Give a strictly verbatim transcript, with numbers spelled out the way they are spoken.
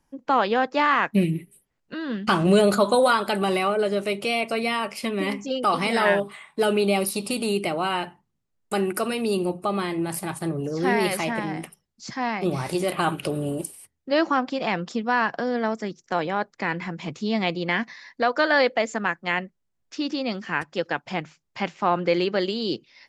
ต่อยอดยากอืมอืมผังเมืองเขาก็วางกันมาแล้วเราจะไปแก้ก็ยากใช่ไหมจริงๆต่อให้เราอีกอย่างเรามีแนวคิดที่ดีแต่ว่ามันก็ไม่มีงบประมาณมาสนับสนุนหรือใช่ไม่มีใครใช่เป็นใช่ หัวที่จะทำตรงนี้ด้วยความคิดแอมคิดว่าเออเราจะต่อยอดการทำแผนที่ยังไงดีนะแล้วก็เลยไปสมัครงานที่ที่หนึ่งค่ะเกี่ยวกับแพลตแพลตฟอร์ม Delivery